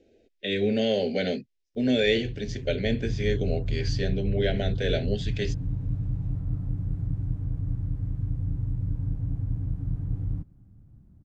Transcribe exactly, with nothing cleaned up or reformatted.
Eh, uno, bueno, uno de ellos principalmente sigue como que siendo muy amante de la música y